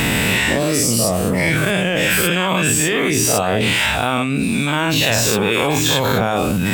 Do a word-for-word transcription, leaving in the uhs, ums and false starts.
On the series side, um, Manchester, we also have